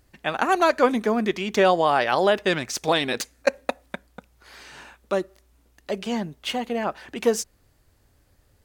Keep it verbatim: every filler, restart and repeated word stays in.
And I'm not going to go into detail why. I'll let him explain it. But, again, check it out. Because